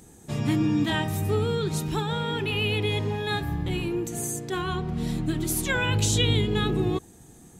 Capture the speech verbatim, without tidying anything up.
And that foolish pony did nothing to stop the destruction of